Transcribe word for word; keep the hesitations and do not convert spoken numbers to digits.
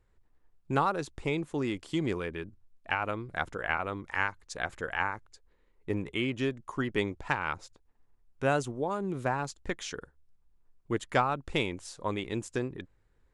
Not as painfully accumulated, atom after atom, act after act, in an aged, creeping past, but as one vast picture, which God paints on the instant it